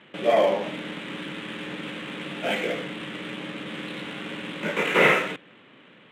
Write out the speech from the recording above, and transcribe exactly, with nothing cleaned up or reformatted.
So, thank you.